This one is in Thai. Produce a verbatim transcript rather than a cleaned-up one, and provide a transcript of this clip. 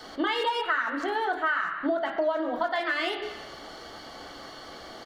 ไม่ได้ถามชื่อค่ะมัวแต่กลัวหนูเข้าใจไหม